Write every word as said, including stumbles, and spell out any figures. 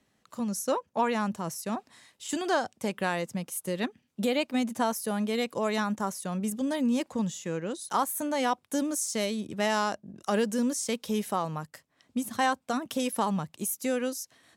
konusu oryantasyon. Şunu da tekrar etmek isterim. Gerek meditasyon, gerek oryantasyon, biz bunları niye konuşuyoruz? Aslında yaptığımız şey veya aradığımız şey keyif almak. Biz hayattan keyif almak istiyoruz.